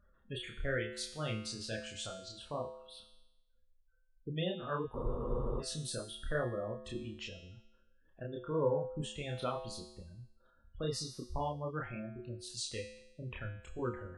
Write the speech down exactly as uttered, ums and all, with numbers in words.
Mister Perry explains his exercise as follows. The men are required to place themselves parallel to each other, and the girl, who stands opposite them, places the palm of her hand against the stick and turns toward her.